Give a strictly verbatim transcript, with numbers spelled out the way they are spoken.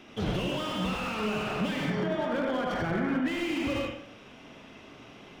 Tomou a bala, mas deu um rebote, caiu no ninho.